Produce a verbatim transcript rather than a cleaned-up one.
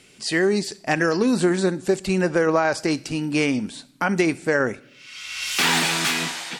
series and are losers in fifteen of their last eighteen games. I'm Dave Ferry.